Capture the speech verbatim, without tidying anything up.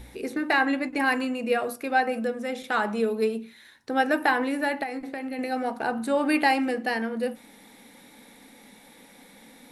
इसमें फैमिली पे ध्यान ही नहीं दिया, उसके बाद एकदम से शादी हो गई। तो मतलब फैमिली के साथ टाइम स्पेंड करने का मौका अब जो भी टाइम मिलता है ना मुझे